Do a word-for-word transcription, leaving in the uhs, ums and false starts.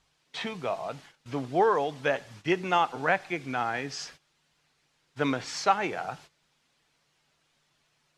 to God, the world that did not recognize the Messiah